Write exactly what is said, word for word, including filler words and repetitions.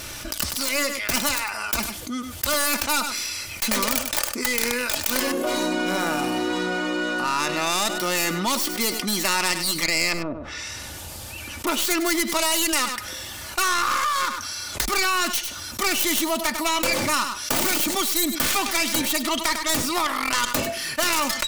Ano, to je moc pěkný zahradní grén. Proč ten můj vypadá jinak? Proč? Proč je život taková mrcha? Proč musím po každým všechno takhle zvorat?